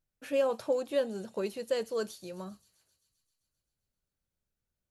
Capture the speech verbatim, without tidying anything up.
是要偷卷子回去再做题吗？